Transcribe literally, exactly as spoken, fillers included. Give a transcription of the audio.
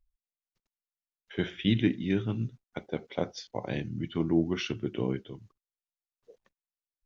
Für viele Iren hat der Platz vor allem mythologische Bedeutung.